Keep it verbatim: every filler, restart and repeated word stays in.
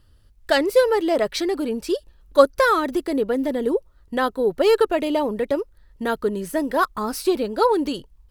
కన్స్యూమర్ల రక్షణ గురించి కొత్త ఆర్థిక నిబంధనలు నాకు ఉపయోగపడేలా ఉండటం నాకు నిజంగా ఆశ్చర్యంగా ఉంది.